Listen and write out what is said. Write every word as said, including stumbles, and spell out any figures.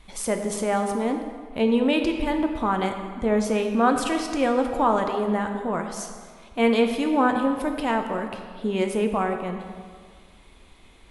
said the salesman, "and you may depend upon it, there's a monstrous deal of quality in that horse, and if you want him for cab work, he is a bargain."